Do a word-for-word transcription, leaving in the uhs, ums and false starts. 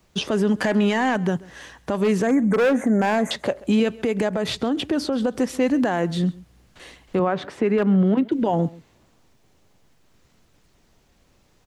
fazendo caminhada, talvez a hidroginástica ia pegar bastante pessoas da terceira idade. Eu acho que seria muito bom.